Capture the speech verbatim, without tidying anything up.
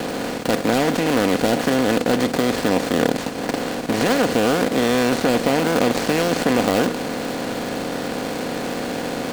technology, manufacturing, and educational fields. Jennifer is uh, founder of Sales from the Heart.